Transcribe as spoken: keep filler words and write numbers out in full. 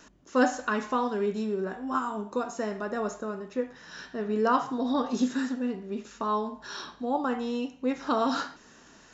first I found already we were like !wow! godsend, but that was still on the trip, and we laughed more even when we found more money with her